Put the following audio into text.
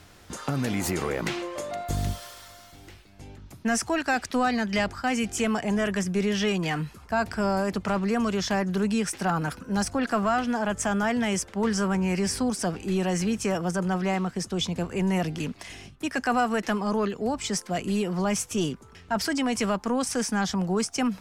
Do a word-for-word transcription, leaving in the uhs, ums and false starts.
Анализируем. Насколько актуальна для Абхазии тема энергосбережения? Как эту проблему решают в других странах? Насколько важно рациональное использование ресурсов и развитие возобновляемых источников энергии? И какова в этом роль общества и властей? Обсудим эти вопросы с нашим гостем,